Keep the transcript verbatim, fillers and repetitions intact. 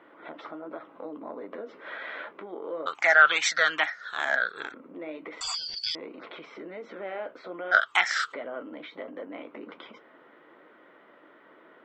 Həbsxanada olmalıydınız. Bu qərarı eşidəndə nə idi ilk hissiniz və sonra əfv qərarını eşidəndə nə idi ilk hissiniz?